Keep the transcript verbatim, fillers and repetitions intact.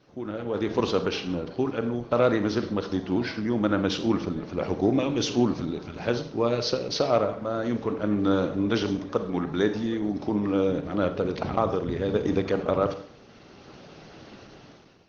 هنا وهذه فرصة باش نقول أنه قراري ما زلت ما خديتوش. اليوم أنا مسؤول في الحكومة، مسؤول في الحزب، وسأرى ما يمكن أن نجم نقدمه لبلادي ونكون معناها بطبيعة الحاضر لهذا إذا كان أراد.